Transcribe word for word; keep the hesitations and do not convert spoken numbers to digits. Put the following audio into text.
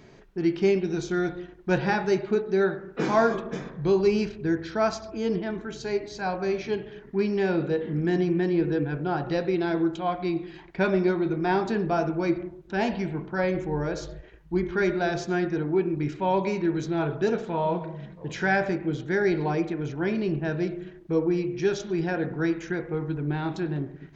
that he came to this earth, but have they put their heart, belief, their trust in him for salvation? We know that many, many of them have not. Debbie and I were talking coming over the mountain. By the way, thank you for praying for us. We prayed last night that it wouldn't be foggy. There was not a bit of fog. The traffic was very light. It was raining heavy, but we just we had a great trip over the mountain, and